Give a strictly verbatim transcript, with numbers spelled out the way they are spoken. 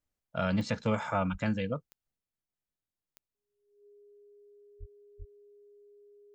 آه، نفسك تروح آه، مكان زي ده؟